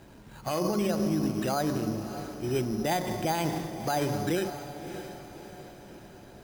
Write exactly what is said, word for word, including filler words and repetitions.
How many of you joining in that gang by break?